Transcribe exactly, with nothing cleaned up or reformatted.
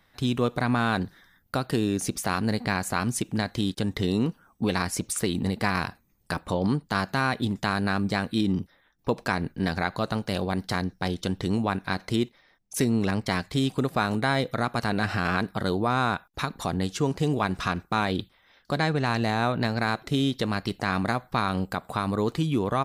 ที่โดยประมาณก็คือ สิบสามนาฬิกาสามสิบนาทีจนถึงเวลา สิบสี่นาฬิกากับผมตาต้าอินตานามยางอินพบกันนะครับก็ตั้งแต่วันจันทร์ไปจนถึงวันอาทิตย์ซึ่งหลังจากที่คุณผู้ฟังได้รับประทานอาหารหรือว่าพักผ่อนในช่วงเที่ยงวันผ่านไปก็ได้เวลาแล้วนะครับที่จะมาติดตามรับฟังกับความรู้ที่อยู่รอบ